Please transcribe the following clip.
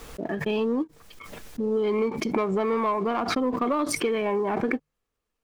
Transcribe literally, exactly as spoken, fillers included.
اغاني وان انت تنظمي موضوع الاطفال وخلاص كده يعني. اعتقد